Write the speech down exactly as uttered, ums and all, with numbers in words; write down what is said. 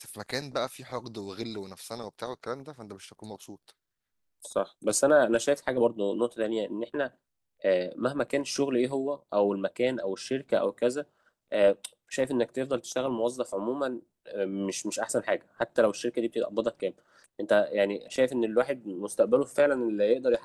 في مكان بقى فيه حقد وغل ونفسنا وبتاع والكلام ده، فانت مش هتكون مبسوط. صح. بس انا انا شايف حاجه برضو، نقطه تانية، ان احنا آه، مهما كان الشغل ايه هو، او المكان او الشركه او كذا، آه، شايف انك تفضل تشتغل موظف عموما آه، مش مش احسن حاجه، حتى لو الشركه دي بتقبضك كام. انت يعني شايف ان الواحد مستقبله فعلا اللي يقدر